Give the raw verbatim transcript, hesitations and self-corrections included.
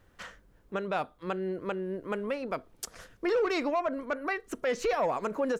มันแบบมันมันมันไม่แบบไม่รู้ดิกูว่ามันมันไม่สเปเชียลอ่ะมันควรจะ